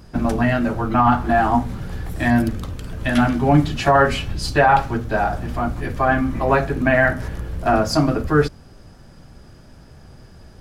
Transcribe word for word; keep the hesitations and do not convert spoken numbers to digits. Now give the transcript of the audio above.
and the land that we're not now, and and I'm going to charge staff with that. If I'm if I'm elected mayor, uh, some of the first